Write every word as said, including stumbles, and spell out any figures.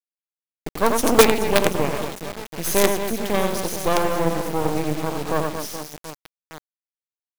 Contemplating Wednesday, he served two terms as well-known before leaving public office.